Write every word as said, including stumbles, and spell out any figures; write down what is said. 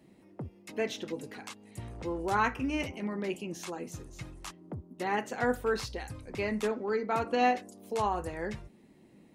vegetable to cut. We're rocking it and we're making slices. That's our first step. Again, don't worry about that flaw there.